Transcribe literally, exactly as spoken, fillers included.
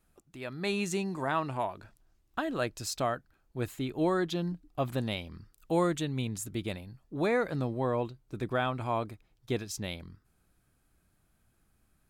The Amazing Groundhog. I'd like to start with the origin of the name. Origin means the beginning. Where in the world did the groundhog get its name?